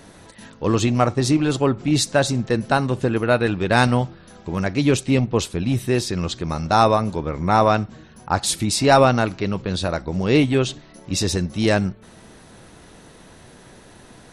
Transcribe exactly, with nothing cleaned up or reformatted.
O los inmarcesibles golpistas intentando celebrar el verano como en aquellos tiempos felices en los que mandaban, gobernaban, asfixiaban al que no pensara como ellos y se sentían